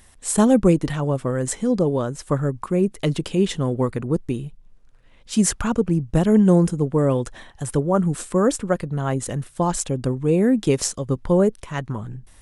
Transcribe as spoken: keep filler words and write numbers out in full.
Celebrated, however, as Hilda was for her great educational work at Whitby, she's probably better known to the world as the one who first recognized and fostered the rare gifts of the poet Caedmon.